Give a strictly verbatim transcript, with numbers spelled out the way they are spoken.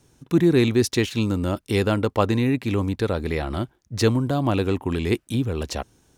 Shivpuri railway സ്റ്റേഷനിൽ നിന്ന് ഏതാണ്ട് പതിനേഴ് കിലോമീറ്റർ അകലെയാണ് ജമുണ്ട മലകൾക്കുള്ളിലെ ഈ വെള്ളച്ചാട്ടം.